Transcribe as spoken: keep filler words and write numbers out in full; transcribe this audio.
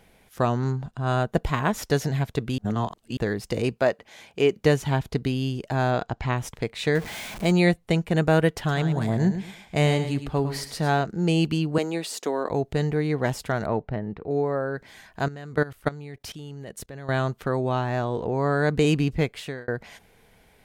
from uh, the past. Doesn't have to be on all Thursday, but it does have to be uh, a past picture. And you're thinking about a time, time when, when, and you, you post, post uh, maybe when your store opened or your restaurant opened, or a member from your team that's been around for a while, or a baby picture.